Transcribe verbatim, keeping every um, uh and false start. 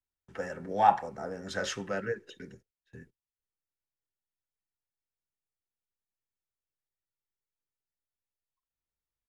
súper guapo también, o sea, súper... Sí.